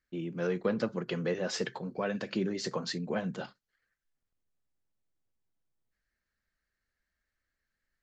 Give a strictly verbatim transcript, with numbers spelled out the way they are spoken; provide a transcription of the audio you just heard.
Y me doy cuenta porque en vez de hacer con cuarenta kilos hice con cincuenta.